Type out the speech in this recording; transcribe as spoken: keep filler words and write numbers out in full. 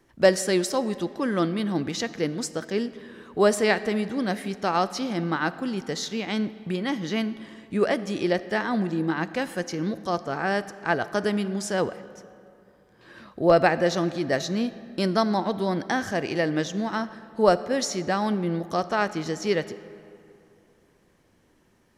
بل سيصوت كل منهم بشكل مستقل، وسيعتمدون في تعاطيهم مع كل تشريع بنهج يؤدي إلى التعامل مع كافة المقاطعات على قدم المساواة. وبعد جانغي داجني انضم عضو آخر إلى المجموعة هو بيرسي داون من مقاطعة جزيرة